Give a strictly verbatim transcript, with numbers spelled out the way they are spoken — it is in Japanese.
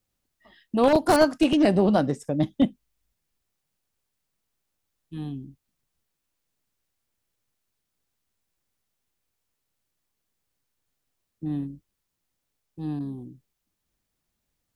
脳科学的にはどうなんですかね。うん。うん。うん。